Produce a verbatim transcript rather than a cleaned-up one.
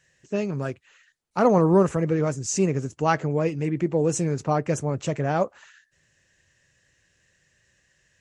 thing. I'm like, I don't want to ruin it for anybody who hasn't seen it because it's black and white, and maybe people listening to this podcast want to check it out.